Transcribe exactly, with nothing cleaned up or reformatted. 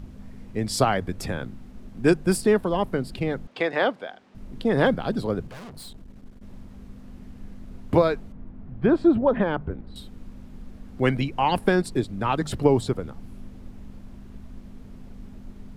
inside the ten. This, this Stanford offense can't can't have that. You can't have that. I just let it bounce. But this is what happens when the offense is not explosive enough.